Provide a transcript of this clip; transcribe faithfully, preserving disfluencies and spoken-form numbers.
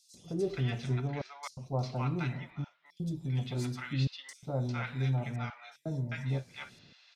Настоятельно призываю Флатанина немедленно провести неофициальное пленарное заседание для